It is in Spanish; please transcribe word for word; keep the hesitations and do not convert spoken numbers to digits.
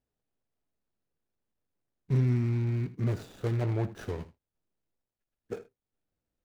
Mm, me suena mucho.